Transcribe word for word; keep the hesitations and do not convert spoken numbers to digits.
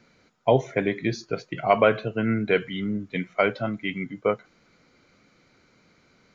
Auffällig ist, dass die Arbeiterinnen der Bienen den Faltern gegenüber